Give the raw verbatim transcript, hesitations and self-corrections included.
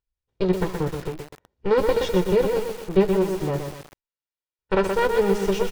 или покрыткой, но это лишь мой первый беглый взгляд. Расслабленно сижу